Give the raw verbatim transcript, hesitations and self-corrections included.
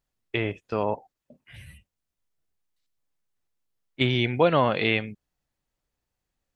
Esto, y bueno, em,